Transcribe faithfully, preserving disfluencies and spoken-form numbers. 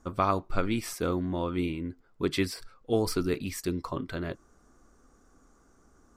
Valparaiso Maureen, which is also the eastern continent.